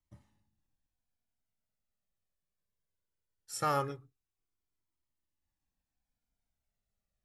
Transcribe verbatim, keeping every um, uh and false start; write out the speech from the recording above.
Sağını